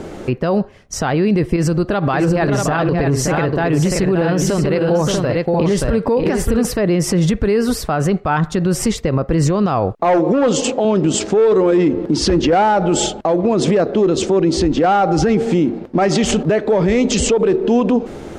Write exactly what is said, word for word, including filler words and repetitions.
Então, saiu em defesa do trabalho realizado pelo secretário de Segurança, André Costa. Ele explicou que as transferências de presos fazem parte do sistema prisional. Alguns ônibus foram aí incendiados, algumas viaturas foram incendiadas, enfim. Mas isso decorrente, sobretudo,